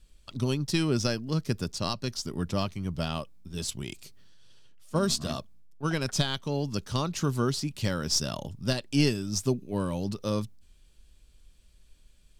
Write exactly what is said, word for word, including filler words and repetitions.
going to as I look at the topics that we're talking about this week. First up, we're going to tackle the controversy carousel that is the world of